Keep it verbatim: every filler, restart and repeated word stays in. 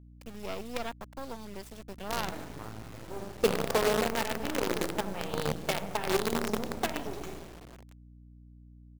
E aí era pra Colômbia, você já foi pra lá? Sim, Colômbia é maravilhoso também. É um país muito